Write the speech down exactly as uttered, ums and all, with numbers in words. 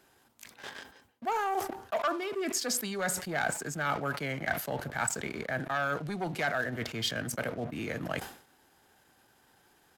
Well, or maybe it's just the U S P S is not working at full capacity, and our we will get our invitations, but it will be in like